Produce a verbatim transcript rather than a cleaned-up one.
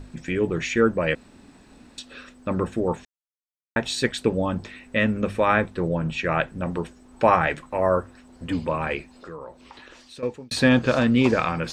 field are shared by a number four match six to one, and the five to one shot number five, our Dubai Girl. So from Santa Anita on a